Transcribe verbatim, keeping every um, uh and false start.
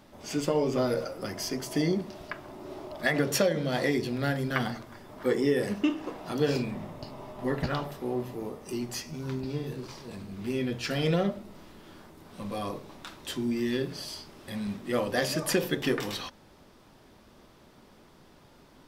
Since I was uh, like sixteen, I ain't gonna tell you my age, I'm ninety-nine. But yeah, I've been working out for over eighteen years and being a trainer about two years. And yo, that certificate was